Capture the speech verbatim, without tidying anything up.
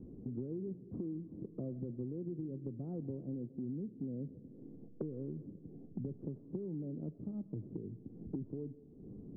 greatest proof of the validity of the Bible and its uniqueness is the fulfillment of prophecy. Before